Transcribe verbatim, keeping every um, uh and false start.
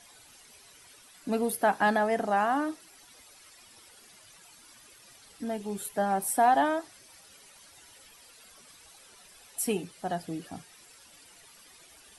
Me gusta Ana Berra, me gusta Sara, sí, para su hija.